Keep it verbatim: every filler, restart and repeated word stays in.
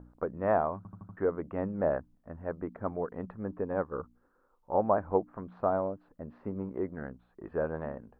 But now, you have again met, and have become more intimate than ever, all my hope from silence and seeming ignorance is at an end.